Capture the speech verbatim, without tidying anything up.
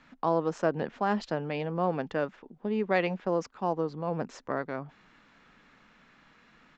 All of a sudden it flashed on me in a moment of, what do you writing fellows call those moments, Spargo?